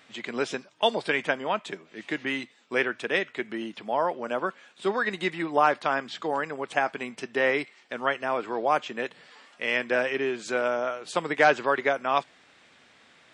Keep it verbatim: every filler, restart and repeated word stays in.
You can listen almost anytime you want to. It could be later today. It could be tomorrow, whenever. So we're going to give you live time scoring and what's happening today and right now as we're watching it. And uh, it is uh, some of the guys have already gotten off.